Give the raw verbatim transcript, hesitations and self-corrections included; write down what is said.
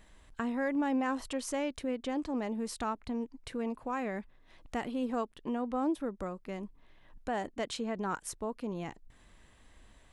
I heard my master say to a gentleman who stopped him to inquire that he hoped no bones were broken, but that she had not spoken yet.